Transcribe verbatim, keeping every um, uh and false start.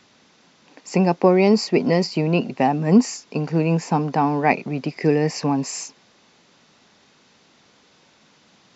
Singaporeans witnessed unique developments including some downright ridiculous ones